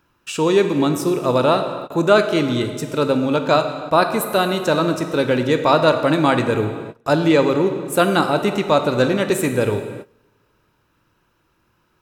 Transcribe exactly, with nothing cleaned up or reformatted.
ಶೋಯೆಬ್ ಮನ್ಸೂರ್ ಅವರ ಖುದಾ ಕೆ ಲಿಯೆ ಚಿತ್ರದ ಮೂಲಕ ಪಾಕಿಸ್ತಾನಿ ಚಲನಚಿತ್ರಗಳಿಗೆ ಪಾದಾರ್ಪಣೆ ಮಾಡಿದರು, ಅಲ್ಲಿ ಅವರು ಸಣ್ಣ ಅತಿಥಿ ಪಾತ್ರದಲ್ಲಿ ನಟಿಸಿದ್ದರು.